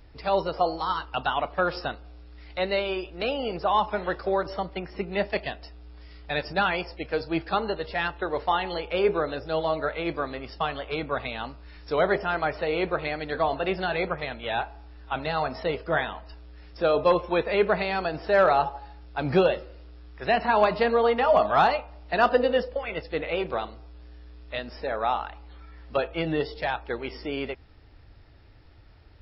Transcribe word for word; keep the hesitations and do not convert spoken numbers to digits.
tells us a lot about a person. And they names often record something significant. And it's nice because we've come to the chapter where finally Abram is no longer Abram and he's finally Abraham. So every time I say Abraham and you're going, but he's not Abraham yet, I'm now in safe ground. So both with Abraham and Sarah, I'm good. Because that's how I generally know him, right? And up until this point, it's been Abram and Sarai. But in this chapter, we see that